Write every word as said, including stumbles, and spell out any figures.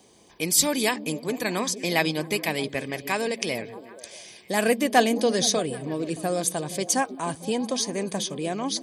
En Soria, encuéntranos en la vinoteca de Hipermercado Leclerc. La red de talento de Soria ha movilizado hasta la fecha a ciento setenta sorianos